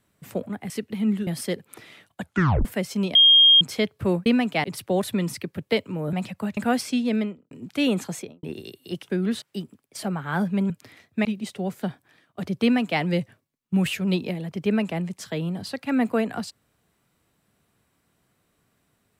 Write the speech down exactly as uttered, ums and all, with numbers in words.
Mikrofoner er simpelthen lyder selv. Og det er fascinerende tæt på det, man gerne et sportsmenneske på den måde. Man kan, godt, man kan også sige, jamen, det interesserer ikke føles så meget, men man kan lide de store for, og det er det, man gerne vil motionere, eller det er det, man gerne vil træne. Og så kan man gå ind og